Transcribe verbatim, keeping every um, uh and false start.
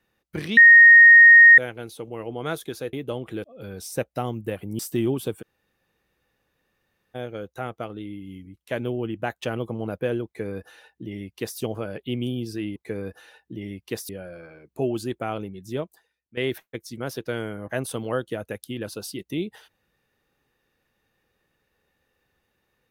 pris à ransomware. Au moment où ça a été, donc, le euh, septembre dernier, Istio se fait euh, tant par les canaux, les back channels, comme on appelle, que les questions euh, émises et que les questions euh, posées par les médias. Mais effectivement, c'est un ransomware qui a attaqué la société.